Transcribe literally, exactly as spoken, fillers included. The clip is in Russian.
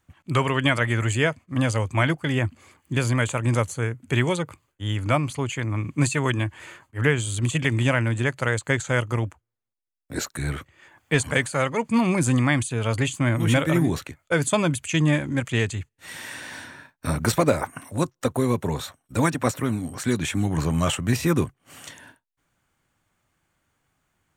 Доброго дня, дорогие друзья. Меня зовут Малюк Илья. Я занимаюсь организацией перевозок. И в данном случае на сегодня являюсь заместителем генерального директора эс ка икс эй ар Group. эс ка эр. эс ка икс эй ар Group, ну, мы занимаемся различными... Ну, мер... перевозки. Авиационное обеспечение мероприятий. Господа, вот такой вопрос. Давайте построим следующим образом нашу беседу.